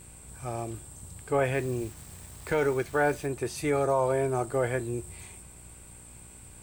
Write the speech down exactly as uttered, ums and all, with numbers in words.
um, go ahead and coat it with resin to seal it all in. I'll go ahead and